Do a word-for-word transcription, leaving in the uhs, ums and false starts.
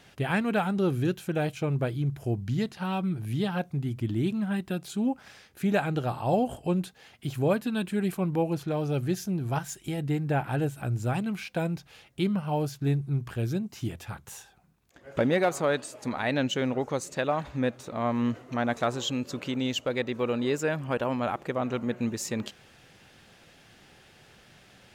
Der ein oder andere wird vielleicht schon bei ihm probiert haben. Wir hatten die Gelegenheit dazu, viele andere auch. Und ich wollte natürlich von Boris Lauser wissen, was er denn da alles an seinem Stand im Haus Linden präsentiert hat. Bei mir gab es heute zum einen einen schönen Rohkost-Teller mit ähm, meiner klassischen Zucchini-Spaghetti Bolognese. Heute haben wir mal abgewandelt mit ein bisschen